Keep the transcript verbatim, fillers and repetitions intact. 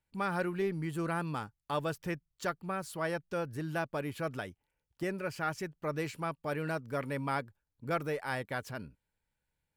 चकमाहरूले मिजोराममा अवस्थित चकमा स्वायत्त जिल्ला परिषदलाई केन्द्रशासित प्रदेशमा परिणत गर्ने माग गर्दै आएका छन्।